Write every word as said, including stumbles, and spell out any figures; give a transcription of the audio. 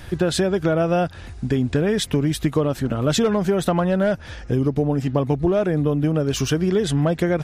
sea declarada de interés turístico nacional. Así lo anunció esta mañana el Grupo Municipal Popular, en donde una de sus ediles, Maica García,